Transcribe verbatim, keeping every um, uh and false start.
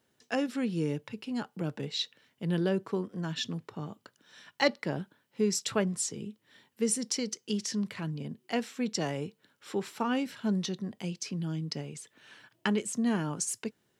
over a year picking up rubbish in a local national park. Edgar, who's twenty, visited Eaton Canyon every day for five hundred eighty-nine days, and it's now spectacular.